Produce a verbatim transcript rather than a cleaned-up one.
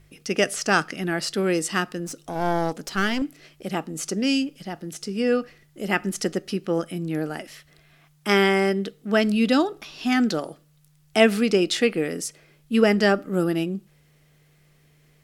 to get stuck in our stories happens all the time. It happens to me. It happens to you. It happens to the people in your life. And when you don't handle everyday triggers, you end up ruining